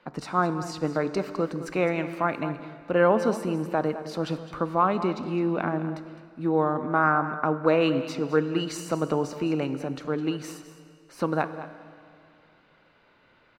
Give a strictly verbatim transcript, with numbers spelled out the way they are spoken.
at the time must have been very difficult and scary and frightening, but it also seems that it sort of provided you and your mum a way to release some of those feelings and to release some of that